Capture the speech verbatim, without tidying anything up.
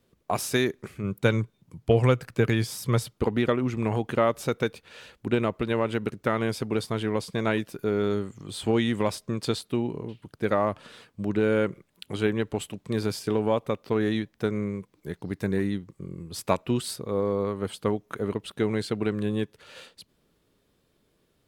asi ten pohled, který jsme probírali už mnohokrát, se teď bude naplňovat, že Británie se bude snažit vlastně najít e, svoji vlastní cestu, která bude zřejmě postupně zesilovat, a to její, ten, jakoby ten její status e, ve vztahu k Evropské unii se bude měnit